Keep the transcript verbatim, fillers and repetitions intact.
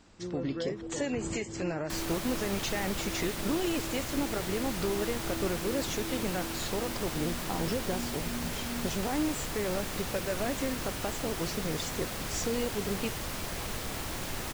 Республики. Цены, естественно, растут, мы замечаем чуть-чуть. Ну и, естественно, проблема в долларе, который вырос чуть ли не на сорок рублей, а уже за сорок. Выживание Стелла, преподаватель Подпасского госуниверситета. Сыр и других